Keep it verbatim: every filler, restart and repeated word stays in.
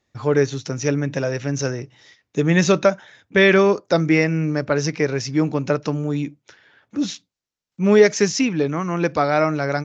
mejore sustancialmente la defensa de, de Minnesota, pero también me parece que recibió un contrato muy, pues, muy accesible, ¿no? No le pagaron la gran